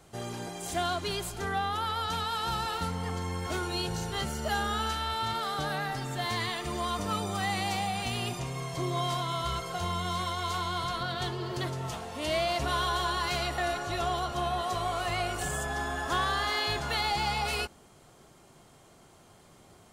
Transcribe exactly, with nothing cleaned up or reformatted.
So be strong, reach the stars and walk away, walk on. If I heard your voice, I beg.